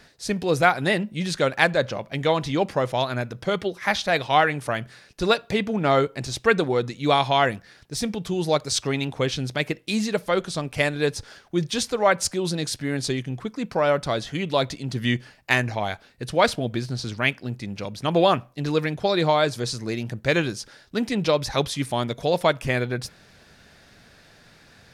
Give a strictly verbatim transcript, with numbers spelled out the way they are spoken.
Simple as that. And then you just go and add that job and go onto your profile and add the purple hashtag hiring frame to let people know and to spread the word that you are hiring. The simple tools like the screening questions make it easy to focus on candidates with just the right skills and experience so you can quickly prioritize who you'd like to interview and hire. It's why small businesses rank LinkedIn Jobs number one in delivering quality hires versus leading competitors. LinkedIn Jobs helps you find the qualified candidates